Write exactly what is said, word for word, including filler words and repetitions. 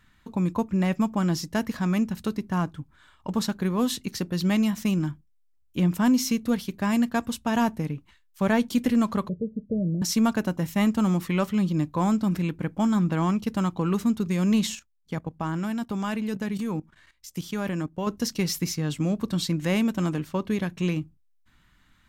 Το κωμικό πνεύμα που αναζητά τη χαμένη ταυτότητά του, όπως ακριβώς η ξεπεσμένη Αθήνα. Η εμφάνισή του αρχικά είναι κάπως παράτερη. Φοράει κίτρινο κροκατό χιτώνα, σήμα κατά τεθέν των ομοφυλόφιλων γυναικών, των θηλυπρεπών ανδρών και των ακολούθων του Διονύσου. Και από πάνω ένα τομάρι λιονταριού, στοιχείο αρενοπότητας και αισθησιασμού που τον συνδέει με τον αδελφό του Ηρακλή.